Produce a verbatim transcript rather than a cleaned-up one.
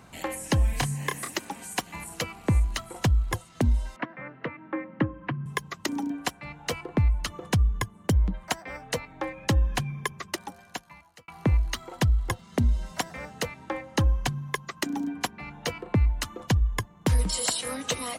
Purchase your track